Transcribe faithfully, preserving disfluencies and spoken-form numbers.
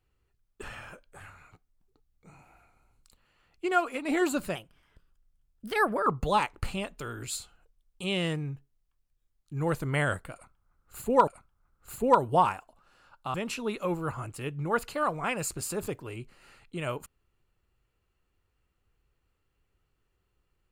You know, and here's the thing. There were Black Panthers in North America for, for a while. Uh, eventually overhunted. North Carolina specifically, you know,